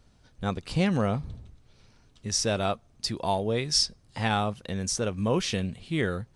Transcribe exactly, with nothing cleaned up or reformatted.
Now the camera is set up to always have, and instead of motion here,